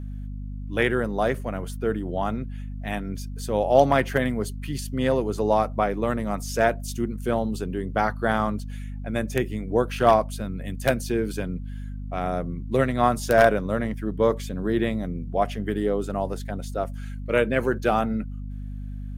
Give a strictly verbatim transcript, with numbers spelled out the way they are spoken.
later in life when I was thirty-one. And so all my training was piecemeal. It was a lot by learning on set, student films, and doing background, and then taking workshops and intensives and um, learning on set and learning through books and reading and watching videos and all this kind of stuff. But I'd never done